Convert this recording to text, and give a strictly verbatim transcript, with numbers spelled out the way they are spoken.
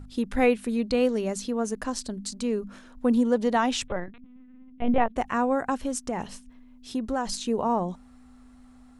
He prayed for you daily as he was accustomed to do when he lived at Eichberg, and at the hour of his death he blessed you all.